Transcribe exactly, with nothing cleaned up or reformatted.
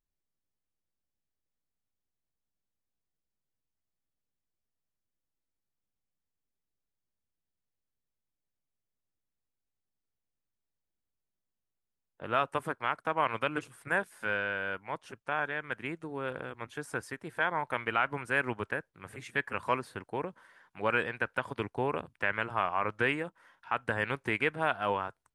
لا اتفق معاك طبعا، وده اللي شفناه في ماتش بتاع ريال مدريد ومانشستر سيتي. فعلا هو كان بيلعبهم زي الروبوتات، مفيش فكرة خالص في الكورة. مجرد انت بتاخد الكورة بتعملها عرضية، حد هينط يجيبها او